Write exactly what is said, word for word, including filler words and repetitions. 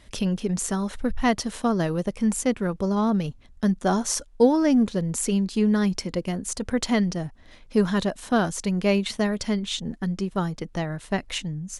King himself prepared to follow with a considerable army, and thus all England seemed united against a pretender who had at first engaged their attention and divided their affections.